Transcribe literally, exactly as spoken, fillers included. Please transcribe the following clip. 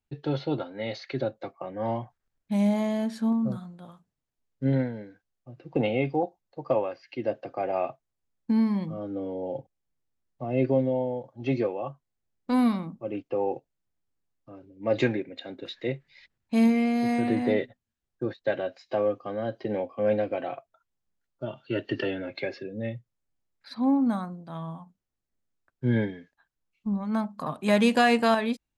えっと、そうだね、好きだったかな。へえ、そううん。なんだ。うん。ま、特に英語とかは好きだったから、うん。あの、ま、英語の授業はうん。割と、あの、ま、準備もちゃんとして、へで、それえ。でどうしたら伝わるかなっていうのを考えながら、あ、やってたような気がするね。そうなんだ。うん。もうなんか、やりがいがあり